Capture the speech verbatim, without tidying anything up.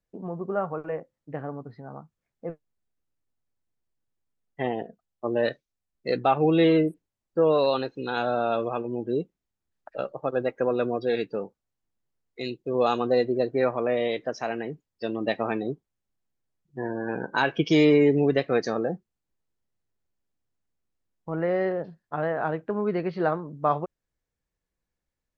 মুভিগুলো হলে দেখার মতো সিনেমা। হ্যাঁ, হলে বাহুবলী তো অনেক না ভালো মুভি, হলে দেখতে পারলে মজাই হইতো, কিন্তু আমাদের এদিকে আর কি হলে এটা ছাড়া নাই, জন্য দেখা হয় নাই। আহ, আর কি কি মুভি দেখা হয়েছে হলে? হলে আরে- আরেকটা মুভি দেখেছিলাম, বাহুবলী।